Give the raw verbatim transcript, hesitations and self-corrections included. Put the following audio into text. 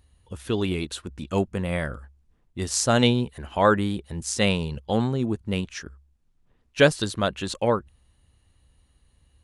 affiliates with the open air, is sunny and hearty and sane only with nature, just as much as art.